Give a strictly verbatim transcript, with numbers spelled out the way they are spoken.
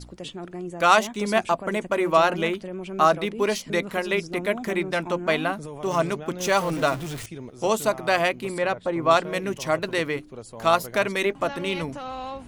ਕਾਸ਼ ਕਿ ਮੈਂ ਆਪਣੇ ਪਰਿਵਾਰ ਲਈ ਆਦਿਪੁਰਸ਼ ਦੇਖਣ ਲਈ ਟਿਕਟ ਖਰੀਦਣ ਤੋਂ ਪਹਿਲਾਂ ਤੁਹਾਨੂੰ ਪੁੱਛਿਆ ਹੁੰਦਾ। ਹੋ ਸਕਦਾ ਹੈ ਕਿ ਮੇਰਾ ਪਰਿਵਾਰ ਮੈਨੂੰ ਛੱਡ ਦੇਵੇ, ਖਾਸ ਕਰ ਮੇਰੀ ਪਤਨੀ ਨੂੰ।